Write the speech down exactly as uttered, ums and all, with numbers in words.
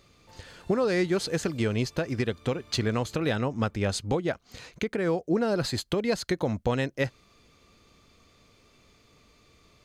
Uno de ellos es el guionista y director chileno-australiano Matías Boya, que creó una de las historias que componen